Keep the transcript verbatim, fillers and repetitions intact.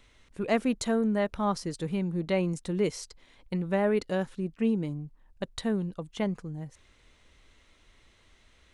Through every tone there passes to him who deigns to list, in varied earthly dreaming, a tone of gentleness.